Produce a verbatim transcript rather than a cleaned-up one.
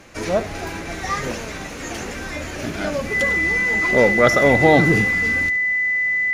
Oh, berasa oh home.